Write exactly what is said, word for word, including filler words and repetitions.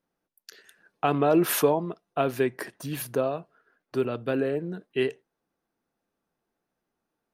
Amal forme avec Divda de la Baleine et